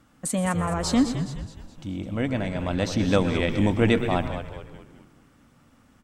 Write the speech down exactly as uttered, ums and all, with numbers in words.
အစင်ရမှာပါရှင်ဒီ American နိုင်ငံမှာလက်ရှိလုပ်နေတဲ့ Democratic Party